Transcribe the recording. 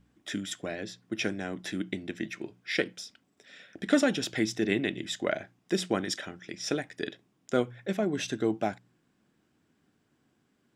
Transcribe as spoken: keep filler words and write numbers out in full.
two squares, which are now two individual shapes. Because I just pasted in a new square, this one is currently selected, though if I wish to go back